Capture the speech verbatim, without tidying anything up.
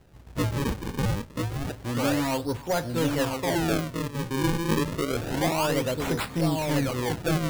Now, reflectors are focused. Fine, I got sixteen.